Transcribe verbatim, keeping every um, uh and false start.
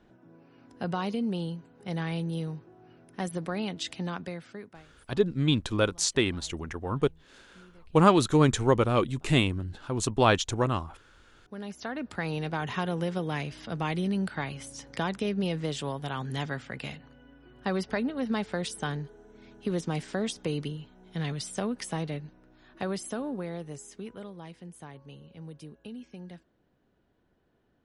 Abide in me, and I in you, as the branch cannot bear fruit by itself. I didn't mean to let it stay, Mister Winterbourne, but when I was going to rub it out, you came, and I was obliged to run off. When I started praying about how to live a life abiding in Christ, God gave me a visual that I'll never forget. I was pregnant with my first son. He was my first baby, and I was so excited. I was so aware of this sweet little life inside me and would do anything to